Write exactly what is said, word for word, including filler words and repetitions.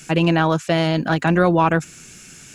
riding an elephant, like under a waterfall.